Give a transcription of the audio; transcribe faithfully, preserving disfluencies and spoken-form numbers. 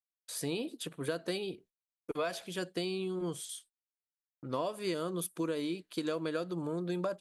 Sim, tipo, já tem. Eu acho que já tem uns nove anos por aí que ele é o melhor do mundo em